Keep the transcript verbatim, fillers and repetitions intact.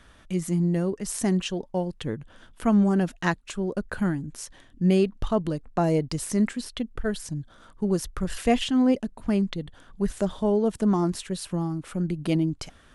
is in no essential altered from one of actual occurrence, made public by a disinterested person who was professionally acquainted with the whole of the monstrous wrong from beginning to end.